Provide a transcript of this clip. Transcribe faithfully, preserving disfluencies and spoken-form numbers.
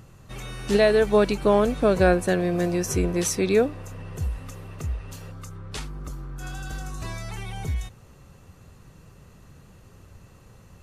Leather bodycon for girls and women you see in this video.